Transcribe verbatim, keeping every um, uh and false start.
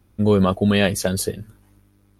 Hango emakumea izan zen.